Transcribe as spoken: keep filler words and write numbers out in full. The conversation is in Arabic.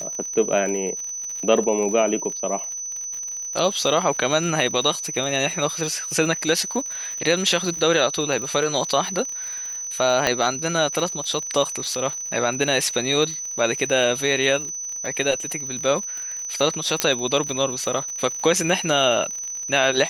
هتبقى يعني ضربة موجعة ليكوا بصراحة. اه بصراحة، وكمان هيبقى ضغط كمان. يعني احنا لو خسر- خسرنا الكلاسيكو، الريال مش هياخد الدوري على طول، هيبقى فرق نقطة واحدة. فهيبقى عندنا ثلاث ماتشات ضغط بصراحة. هيبقى عندنا اسبانيول، بعد كده فياريال، بعد كده اتلتيك بلباو. في ثلاث ماتشات هيبقوا ضرب نار بصراحة. فكويس ان احنا نع-